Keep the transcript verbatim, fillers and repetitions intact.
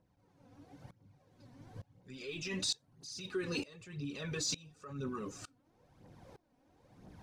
The agent secretly entered the embassy from the roof.